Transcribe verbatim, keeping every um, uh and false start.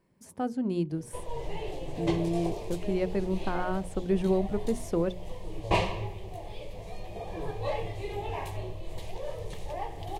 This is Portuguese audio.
nos Estados Unidos. E eu queria perguntar sobre o João Professor.